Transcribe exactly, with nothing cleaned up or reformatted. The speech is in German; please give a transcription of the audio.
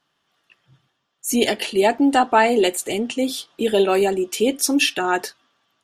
Sie erklärten dabei letztendlich ihre Loyalität zum Staat.